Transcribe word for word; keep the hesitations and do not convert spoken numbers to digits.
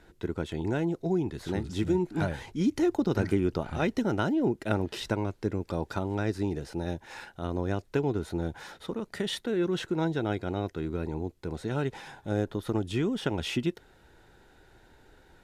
ってる会社意外に多いんですね。自分が言いたいことだけ言うと、相手が何をあの聞きたがってるのかを考えずにですね、あのやってもですね、それは決してよろしくないんじゃないかなという具合に思ってます。やはり、えーと、その需要者が知り